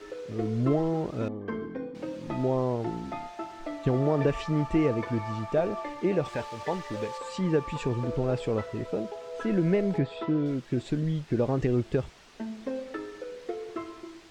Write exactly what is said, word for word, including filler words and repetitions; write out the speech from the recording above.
euh, moins, euh, moins, qui ont moins d'affinité avec le digital, et leur faire comprendre que bah, s'ils appuient sur ce bouton-là sur leur téléphone, c'est le même que, ce, que celui que leur interrupteur